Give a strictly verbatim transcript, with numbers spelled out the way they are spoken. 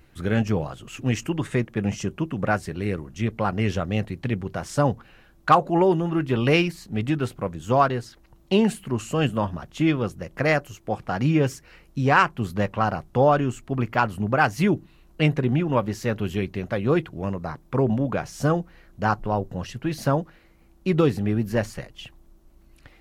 os grandiosos. Um estudo feito pelo Instituto Brasileiro de Planejamento e Tributação calculou o número de leis, medidas provisórias, instruções normativas, decretos, portarias e atos declaratórios publicados no Brasil entre mil novecentos e oitenta e oito, o ano da promulgação da atual Constituição, e dois mil e dezessete.